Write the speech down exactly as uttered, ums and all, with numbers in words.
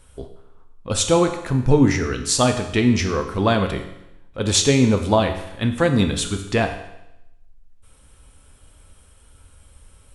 A stoic composure in sight of danger or calamity, a disdain of life and friendliness with death.